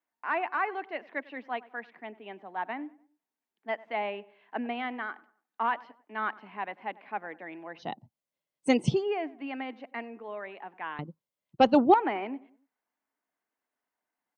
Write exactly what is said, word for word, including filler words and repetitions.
I, I looked at scriptures like First Corinthians eleven that say a man not ought not to have his head covered during worship, since he is the image and glory of God. But the woman